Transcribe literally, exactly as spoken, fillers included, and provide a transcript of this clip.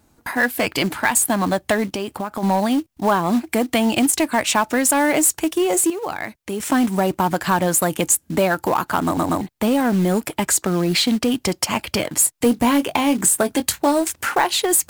Perfect. Impress them on the third date guacamole? Well, good thing Instacart shoppers are as picky as you are. They find ripe avocados like it's their guacamole. They are milk expiration date detectives. They bag eggs like the twelve precious